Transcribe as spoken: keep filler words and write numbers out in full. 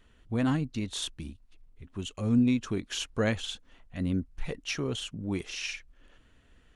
When I did speak, it was only to express an impetuous wish